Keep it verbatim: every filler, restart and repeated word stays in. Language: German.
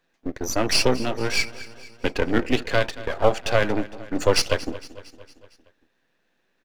gesamtschuldnerisch mit der Möglichkeit der Aufteilung im Vollstrecken.